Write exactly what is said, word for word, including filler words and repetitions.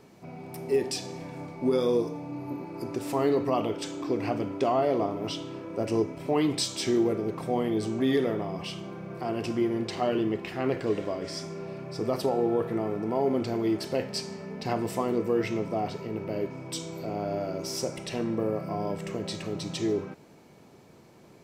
It will, the final product could have a dial on it that'll point to whether the coin is real or not, and it'll be an entirely mechanical device. So that's what we're working on at the moment, and we expect to have a final version of that in about uh, September of twenty twenty-two.